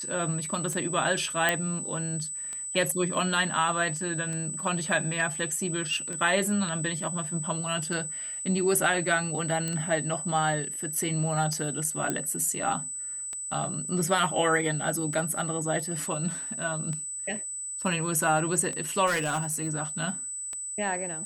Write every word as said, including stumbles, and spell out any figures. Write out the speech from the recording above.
ähm, ich konnte das ja überall schreiben und jetzt, wo ich online arbeite, dann konnte ich halt mehr flexibel sch- reisen und dann bin ich auch mal für ein paar Monate in die U S A gegangen und dann halt nochmal für zehn Monate, das war letztes Jahr. Ähm, und das war nach Oregon, also ganz andere Seite von, ähm, Ja, von den U S A. Du bist ja in Florida, hast du gesagt, ne? ja, genau.